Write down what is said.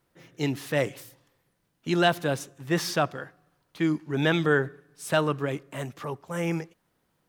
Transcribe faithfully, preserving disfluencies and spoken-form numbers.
in faith. He left us this supper to remember, celebrate, and proclaim